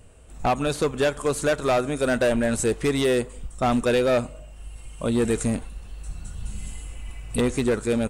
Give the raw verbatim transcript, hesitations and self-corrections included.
आपने इस ऑब्जेक्ट को सिलेक्ट लाजमी करना टाइमलाइन से, फिर ये काम करेगा। और ये देखें एक ही झटके में